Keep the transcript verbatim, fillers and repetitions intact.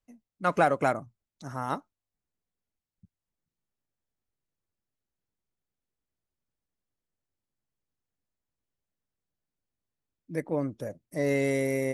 No, claro, claro. Ajá. De Counter.